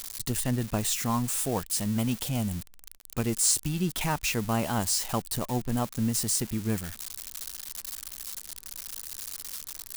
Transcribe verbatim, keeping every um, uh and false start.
defended by strong forts and many cannon, but its speedy capture by us helped to open up the Mississippi River.